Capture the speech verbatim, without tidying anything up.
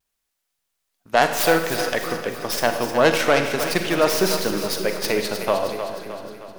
That circus acrobat must have a well-trained vestibular system, the spectator thought.